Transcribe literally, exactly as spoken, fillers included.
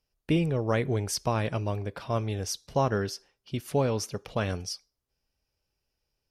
Being a right-wing spy among the communist plotters, he foils their plans.